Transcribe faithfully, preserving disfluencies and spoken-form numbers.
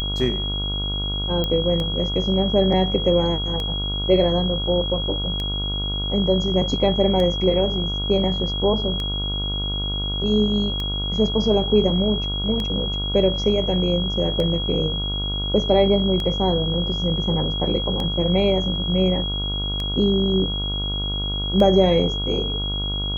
Sí, Ah, ok, bueno, es que es una enfermedad que te va degradando poco a poco. Entonces la chica enferma de esclerosis tiene a su esposo y su esposo la cuida mucho, mucho, mucho, pero pues ella también se da cuenta que pues para ella es muy pesado, ¿no? Entonces empiezan a buscarle como enfermeras, enfermeras y vaya, este,